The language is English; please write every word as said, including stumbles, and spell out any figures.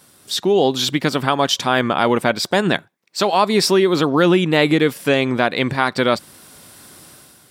school just because of how much time I would have had to spend there. So obviously it was a really negative thing that impacted us.